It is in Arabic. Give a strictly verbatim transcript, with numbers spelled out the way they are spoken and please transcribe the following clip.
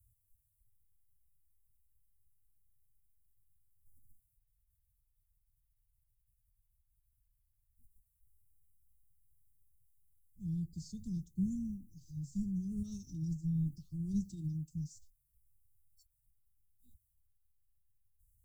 آه، قصته هتكون هذه المرة الذي تحولت إلى متنسي.